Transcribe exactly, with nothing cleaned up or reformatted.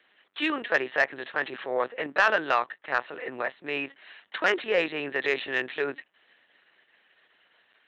June twenty-second to twenty-fourth in Ballinlough Castle in Westmeath. twenty eighteen's edition includes